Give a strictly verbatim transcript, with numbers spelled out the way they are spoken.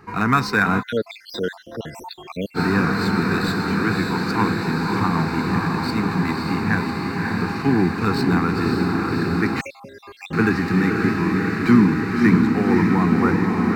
I must say, I somebody else with this terrific authority and power he had. It seemed to me that he had the full personality, the conviction, ability to make people do things all in one way.